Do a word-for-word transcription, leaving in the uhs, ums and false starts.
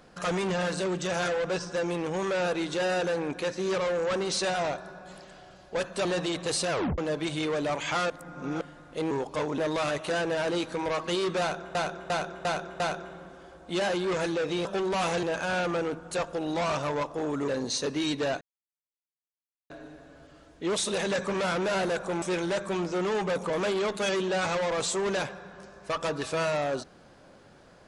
منها زوجها وبث منهما رجالا كثيرا ونساء واتقوا الذي تساءلون به والأرحام إنه قول الله كان عليكم رقيبا يا أيها الذين اتقوا الله الذين آمنوا اتقوا الله وقولوا قولا سديدا يصلح لكم أعمالكم ويغفر لكم ذنوبكم ومن يطع الله ورسوله فقد فاز.